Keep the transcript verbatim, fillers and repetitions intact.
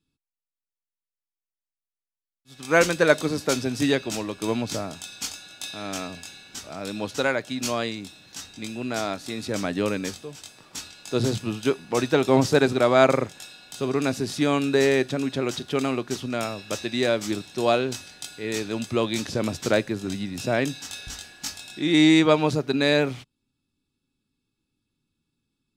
Realmente la cosa es tan sencilla como lo que vamos a, a, a demostrar aquí, no hay ninguna ciencia mayor en esto. Entonces, pues yo, ahorita lo que vamos a hacer es grabar sobre una sesión de Chanwi Chalochechona, lo que es una batería virtual eh, de un plugin que se llama Strike, que es de DigiDesign. Y vamos a tener